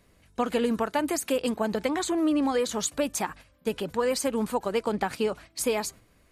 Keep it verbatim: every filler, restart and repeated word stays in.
Porque lo importante es que en cuanto tengas un mínimo de sospecha de que puede ser un foco de contagio, seas